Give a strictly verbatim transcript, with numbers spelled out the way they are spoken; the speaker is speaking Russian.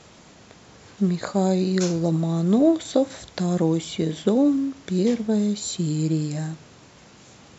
михаил ломоносов второй сезон первая серия